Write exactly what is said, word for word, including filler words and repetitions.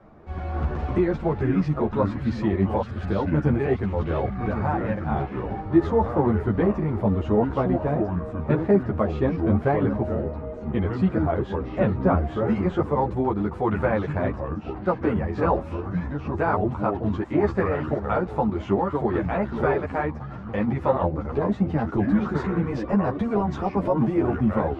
Eerst wordt de risicoclassificering vastgesteld met een rekenmodel, de H R A. Dit zorgt voor een verbetering van de zorgkwaliteit en geeft de patiënt een veilig gevoel. In het ziekenhuis en thuis. Wie is er verantwoordelijk voor de veiligheid? Dat ben jij zelf. Daarom gaat onze eerste regel uit van de zorg voor je eigen veiligheid en die van anderen. Duizend jaar cultuurgeschiedenis en natuurlandschappen van wereldniveau.